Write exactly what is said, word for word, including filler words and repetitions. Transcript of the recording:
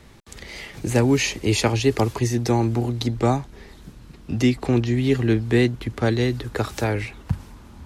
Zaouch est chargé par le président Bourguiba d'éconduire le bey du palais de Carthage.